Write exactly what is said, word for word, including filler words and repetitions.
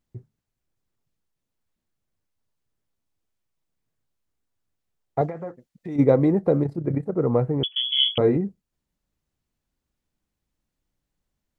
Acá ta- sí, gamines también se utiliza, pero más en el país.